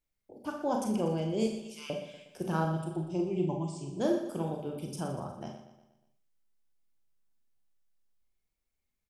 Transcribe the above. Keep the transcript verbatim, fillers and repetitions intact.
타코 같은 경우에는 이제 그 다음에 조금 배불리 먹을 수 있는 그런 것도 괜찮은 것 같네.